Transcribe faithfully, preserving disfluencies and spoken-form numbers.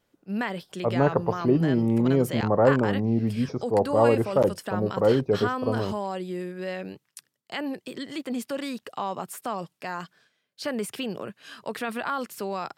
märkliga Однако последние mannen, не får man ändå имеют ни säga, морального, är. ни юридического Och då har права ju folk решать, fått кому fram att править этой han страной. har ju eh, en liten historik av att stalka kändiskvinnor. Och framförallt så